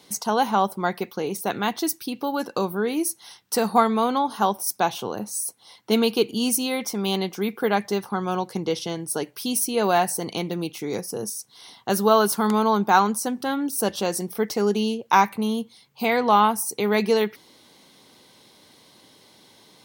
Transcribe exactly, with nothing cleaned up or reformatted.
telehealth marketplace that matches people with ovaries to hormonal health specialists. They make it easier to manage reproductive hormonal conditions like P C O S and endometriosis, as well as hormonal imbalance symptoms such as infertility, acne, hair loss, irregular